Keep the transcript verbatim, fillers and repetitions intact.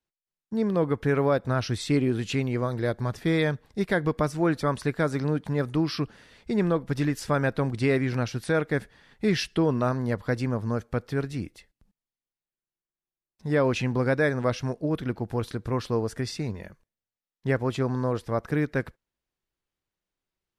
немного прервать нашу серию изучения Евангелия от Матфея и как бы позволить вам слегка заглянуть мне в душу и немного поделиться с вами о том, где я вижу нашу церковь и что нам необходимо вновь подтвердить. Я очень благодарен вашему отклику после прошлого воскресенья. Я получил множество открыток,